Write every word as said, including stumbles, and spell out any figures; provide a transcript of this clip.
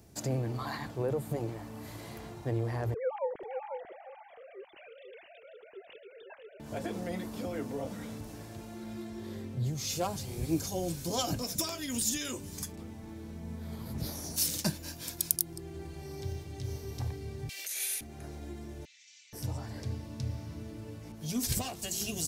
steam in my little finger than you have in. I didn't mean to kill your brother. You shot him in cold blood. I thought it was you! You thought that he was